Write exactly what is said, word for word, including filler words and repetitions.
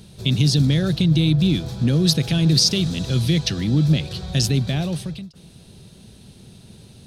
in his American debut knows the kind of statement a victory would make as they battle for contention.